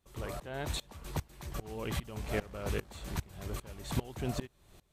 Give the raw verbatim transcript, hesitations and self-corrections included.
like that. Or if you don't care about it, you can have a fairly small transition.